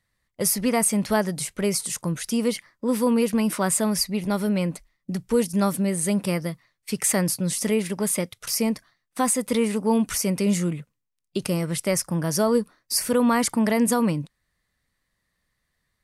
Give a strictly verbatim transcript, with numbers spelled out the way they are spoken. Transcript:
A subida acentuada dos preços dos combustíveis levou mesmo a inflação a subir novamente, depois de nove meses em queda, fixando-se nos três vírgula sete por cento face a três vírgula um por cento em julho. E quem abastece com gasóleo sofreu mais com grandes aumentos.